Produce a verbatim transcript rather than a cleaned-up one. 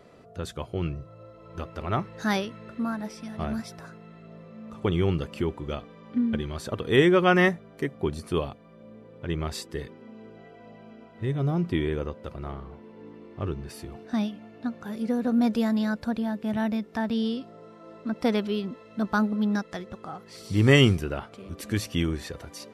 確か本だったかな。はい、熊嵐ありました、はい、過去に読んだ記憶があります、うん、あと映画がね結構実はありまして、映画なんていう映画だったかな、あるんですよ。はい、なんかいろいろメディアには取り上げられたり、まあ、テレビの番組になったりとか。リメインズだ、美しき勇者たち。